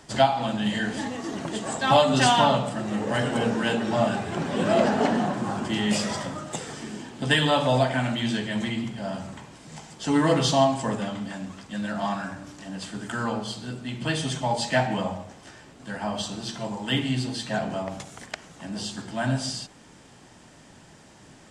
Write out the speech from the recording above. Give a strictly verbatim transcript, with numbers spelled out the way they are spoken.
Scotland in here. Spud the spud from the bright red, red mud, you know, the P A system. But they loved all that kind of music, and we, uh, so we wrote a song for them in, in their honor, and it's for the girls. The, the place was called Scatwell, their house, so this is called the Ladies of Scatwell, and this is for Glennis.